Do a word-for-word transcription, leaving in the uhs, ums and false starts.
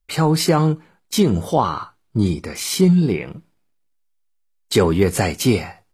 飘香净化你的心灵。九月再见。